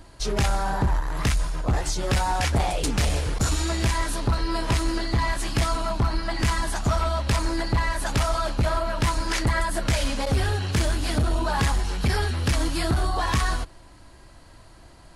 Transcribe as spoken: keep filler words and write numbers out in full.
What you are, what you are, baby. Womanizer, woman, womanizer, you're a womanizer, oh, womanizer, oh, you're a womanizer, baby. You, you, you are, you, you, you are.